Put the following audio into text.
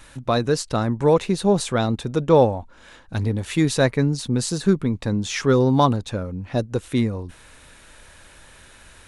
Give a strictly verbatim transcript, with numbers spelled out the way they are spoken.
by this time brought his horse round to the door, and in a few seconds Missus Hoopington's shrill monotone had the field.